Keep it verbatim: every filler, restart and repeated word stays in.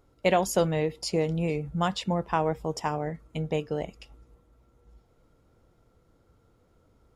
It also moved to a new, much more powerful tower in Big Lake.